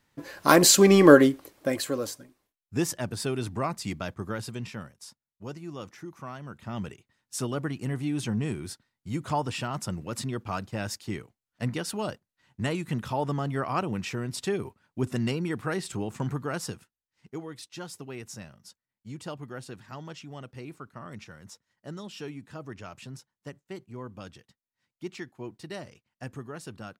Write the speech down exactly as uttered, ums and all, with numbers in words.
I'm Sweeny Murti. Thanks for listening. This episode is brought to you by Progressive Insurance. Whether you love true crime or comedy, celebrity interviews or news, you call the shots on what's in your podcast queue. And guess what? Now you can call them on your auto insurance too with the Name Your Price tool from Progressive. It works just the way it sounds. You tell Progressive how much you want to pay for car insurance, and they'll show you coverage options that fit your budget. Get your quote today at progressive dot